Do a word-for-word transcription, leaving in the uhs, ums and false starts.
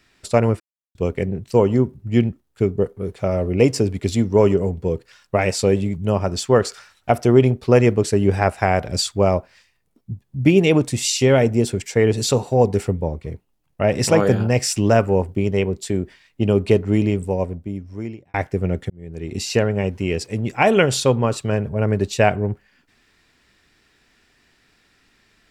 starting with book. And Thor, you you could uh, relate to this because you wrote your own book, right? So you know how this works. After reading plenty of books that you have had as well, being able to share ideas with traders is a whole different ballgame, right? It's like oh, yeah. the next level of being able to, you know, get really involved and be really active in our community is sharing ideas. And you, I learned so much, man, when I'm in the chat room.